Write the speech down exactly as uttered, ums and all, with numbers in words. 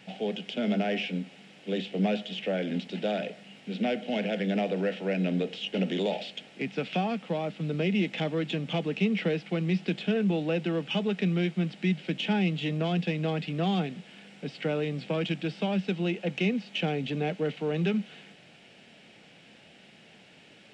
or determination, at least for most Australians today. There's no point having another referendum that's going to be lost. It's a far cry from the media coverage and public interest when Mr Turnbull led the Republican movement's bid for change in nineteen ninety-nine. Australians voted decisively against change in that referendum,